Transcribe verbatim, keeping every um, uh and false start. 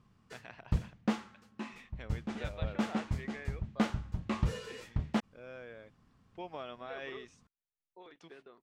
É muito e da hora. Apaixonado, ele ganhou fácil. Ai, ai. Pô, mano, mas... Oi, tu... perdão.